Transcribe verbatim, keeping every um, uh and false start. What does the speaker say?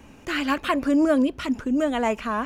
ตายรัฐพันธุ์พื้นเมืองนี่พันธุ์พื้นเมืองอะไรคะ